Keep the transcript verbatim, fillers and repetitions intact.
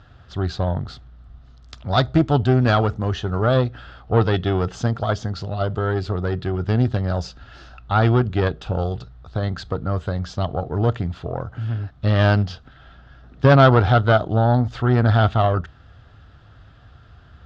three songs. Like people do now with Motion Array, or they do with sync licensing libraries, or they do with anything else, I would get told, thanks, but no thanks, not what we're looking for. Mm-hmm. And then I would have that long three and a half hour